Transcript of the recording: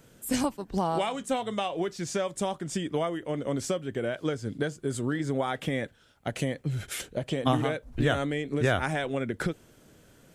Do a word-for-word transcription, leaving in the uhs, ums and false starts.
Self-applause. While we talking about what yourself talking to you, while we on on the subject of that, listen, that's is a reason why I can't I can't I can't uh-huh. do that. You yeah. know what I mean? Listen, yeah. I had one of the cook